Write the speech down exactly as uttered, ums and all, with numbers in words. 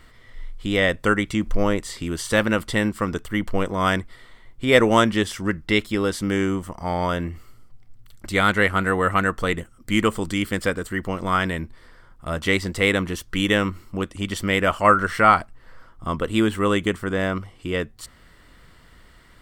He had thirty-two points. He was seven of ten from the three-point line. He had one just ridiculous move on DeAndre Hunter where Hunter played beautiful defense at the three-point line, and uh, Jason Tatum just beat him. with He just made a harder shot. Um, but he was really good for them. He had